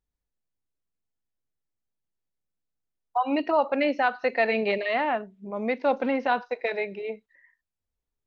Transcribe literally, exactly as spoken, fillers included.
Mummy तो अपने हिसाब से करेंगे ना यार, मम्मी तो अपने हिसाब से करेंगी।